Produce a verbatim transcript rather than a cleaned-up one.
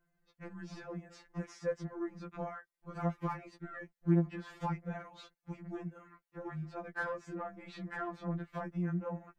and resilience that sets Marines apart. With our fighting spirit, we don't just fight battles, we win them. Marines are the constant our nation counts on to fight the unknown.